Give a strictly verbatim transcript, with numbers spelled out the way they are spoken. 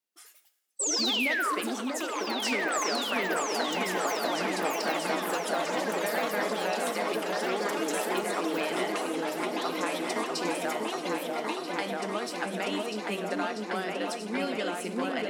You would never speak to your girlfriend or until like the one who talks about yourself. The very, very first step is awareness of how you talk to yourself. And the most amazing thing that I've learned that's really, really simple and